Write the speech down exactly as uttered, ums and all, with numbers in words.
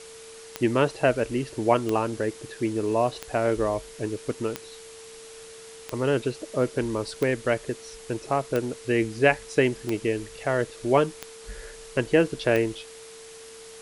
You must have at least one line break between your last paragraph and your footnotes. I'm going to just open my square brackets and type in the exact same thing again, caret one, and here's the change.